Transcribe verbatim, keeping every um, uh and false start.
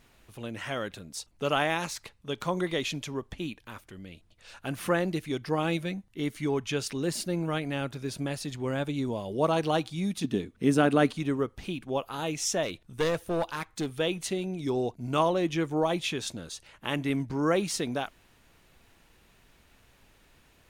inheritance that I ask the congregation to repeat after me. And friend, if you're driving, if you're just listening right now to this message wherever you are, what I'd like you to do is I'd like you to repeat what I say, therefore activating your knowledge of righteousness and embracing that